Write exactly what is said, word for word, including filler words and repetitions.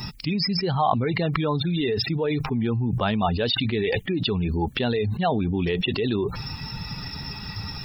ဒီအစီအစဉ်ဟာအမေရိကန်ပြည်ထောင်စုရဲ့စီးပွားရေးဖွံ့ဖြိုးမှုပိုင်းမှာရရှိခဲ့တဲ့အတွေ့အကြုံတွေကိုပြန်လည်မျှဝေဖို့လည်းဖြစ်တယ်လို့